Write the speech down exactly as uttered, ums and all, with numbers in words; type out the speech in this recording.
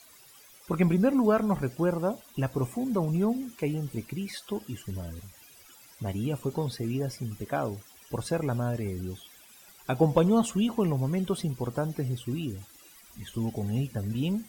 Porque en primer lugar nos recuerda la profunda unión que hay entre Cristo y su madre. María fue concebida sin pecado, por ser la madre de Dios. Acompañó a su hijo en los momentos importantes de su vida. Estuvo con él también